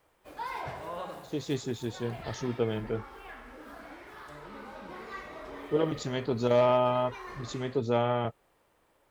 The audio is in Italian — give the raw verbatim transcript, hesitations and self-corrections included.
Sì, sì, sì, sì, sì, assolutamente. Quello mi ci metto già, mi ci metto già